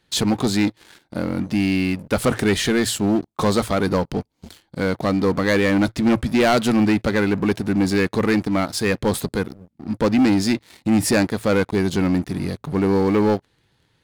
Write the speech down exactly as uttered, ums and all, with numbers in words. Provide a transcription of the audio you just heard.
diciamo così, eh, di, da far crescere su cosa fare dopo. Eh, quando magari hai un attimino più di agio, non devi pagare le bollette del mese corrente, ma sei a posto per un po' di mesi, inizi anche a fare quei ragionamenti lì. Ecco, volevo, volevo